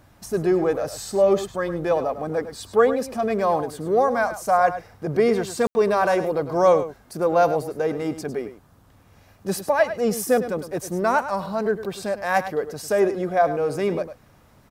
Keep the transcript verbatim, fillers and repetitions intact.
It's to do with a slow spring buildup. When the spring is coming on, it's warm outside, the bees are simply not able to grow to the levels that they need to be. Despite these symptoms, it's not one hundred percent accurate to say that you have nosema.